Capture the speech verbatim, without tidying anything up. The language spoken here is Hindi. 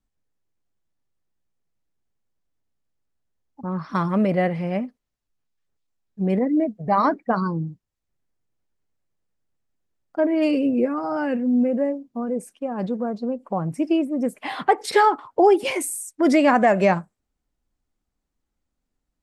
अ, हाँ, मिरर है। मिरर में दांत कहाँ है? अरे यार, मिरर और इसके आजू बाजू में कौन सी चीज है जिसके, अच्छा, ओ यस, मुझे याद आ गया।